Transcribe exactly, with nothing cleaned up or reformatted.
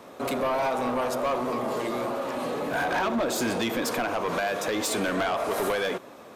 Keep our eyes on the right spot, we're going to be pretty good. How much does defense kind of have a bad taste in their mouth with the way they